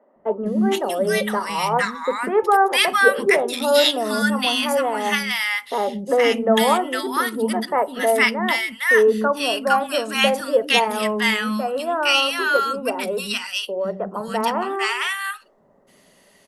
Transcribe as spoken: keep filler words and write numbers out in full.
Và những cái nội đọ trực tiếp á, một cách dễ dàng hơn nè, xong rồi hay là phạt đền đó, những cái vụ mà phạt đền á, thì công nghệ va thường can thiệp vào những cái quyết định như vậy của trận bóng đá.